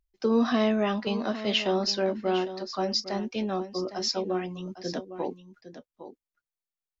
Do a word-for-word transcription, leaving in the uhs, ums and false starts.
Two high-ranking officials were brought to Constantinople as a warning to the Pope.